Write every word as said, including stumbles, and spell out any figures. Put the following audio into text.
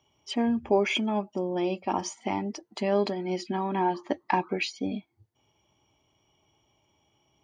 A certain portion of the lake of Saint Gilgen is known as the Upper Sea.